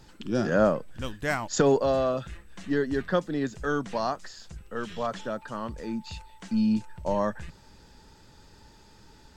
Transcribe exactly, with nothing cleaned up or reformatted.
Yeah. yeah. No doubt. So uh, your your company is Herbbox, herb box dot com, H E R